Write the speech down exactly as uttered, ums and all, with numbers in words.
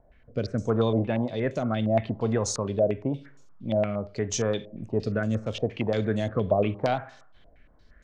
percent podielových daní a je tam aj nejaký podiel solidarity, keďže tieto dane sa všetky dajú do nejakého balíka.